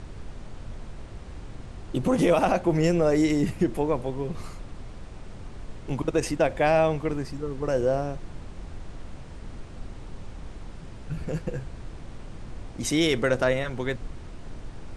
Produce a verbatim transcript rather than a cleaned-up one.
¿Y por qué vas comiendo ahí poco a poco? Un cortecito acá, un cortecito por allá. Y sí, pero está bien, porque